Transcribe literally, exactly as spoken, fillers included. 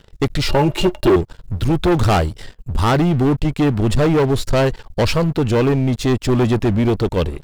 একটি সংক্ষিপ্ত দ্রুত ঘাই ভারী বোটটিকে বোঝাই অবস্থায় অশান্ত জলের নিচে চলে যেতে বিরত করে।